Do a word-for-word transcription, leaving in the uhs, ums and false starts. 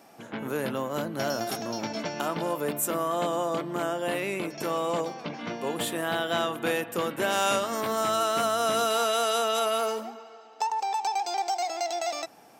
ולא אנחנו, עמו וצאן מרעיתו, בואו שעריו בתודה.